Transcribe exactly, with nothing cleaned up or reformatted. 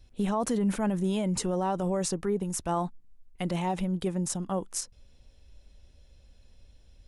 He halted in front of the inn to allow the horse a breathing spell, and to have him given some oats.